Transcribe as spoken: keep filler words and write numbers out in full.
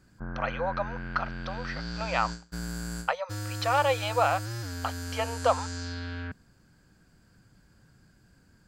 प्रयोगं कर्तुं शक्नुयाम्। अयं विचार एव अत्यन्तं